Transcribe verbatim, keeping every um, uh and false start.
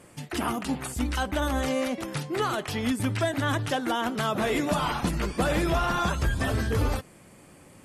चाबुक सी अदाएं, ना चीज पे ना चलाना, भाई वाह भाई वाह।